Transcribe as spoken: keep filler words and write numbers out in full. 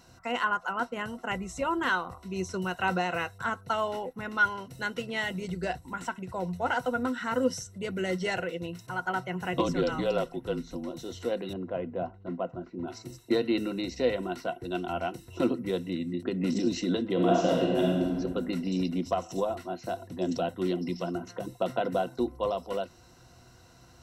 kayak alat-alat yang tradisional di Sumatera Barat, atau memang nantinya dia juga masak di kompor, atau memang harus dia belajar ini alat-alat yang tradisional? Oh, dia, dia lakukan semua sesuai dengan kaidah tempat masing-masing. Dia di Indonesia ya masak dengan arang, kalau dia di, di, di New Zealand dia masak dengan seperti di, di Papua masak dengan batu yang dipanaskan, bakar batu pola-pola